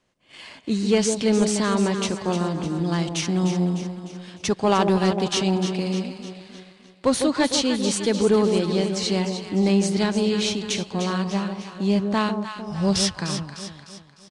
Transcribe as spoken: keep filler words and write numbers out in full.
Jestli masáme čokoládu mléčnou, čokoládové tyčinky, posluchači jistě budou vědět, že nejzdravější čokoláda je ta hořká.